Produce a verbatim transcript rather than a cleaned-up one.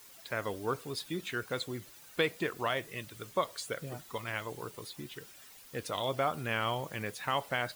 to have a worthless future because we've baked it right into the books that yeah. we're going to have a worthless future. It's all about now, and it's how fast